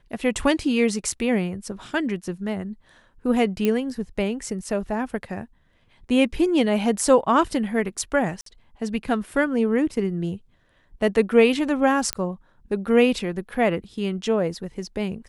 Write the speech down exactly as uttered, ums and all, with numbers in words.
After twenty years' experience of hundreds of men who had dealings with banks in South Africa, the opinion I had so often heard expressed has become firmly rooted in me, that the greater the rascal, the greater the credit he enjoys with his banks.